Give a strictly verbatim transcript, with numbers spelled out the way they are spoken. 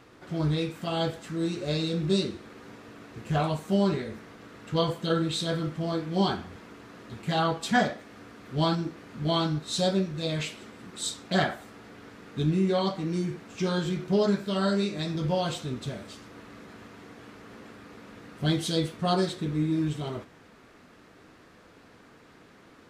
point eight five three A and B. The California, twelve thirty-seven point one. The Caltech, one seventeen F. The New York and New Jersey Port Authority, and the Boston test. FlameSafe products can be used on a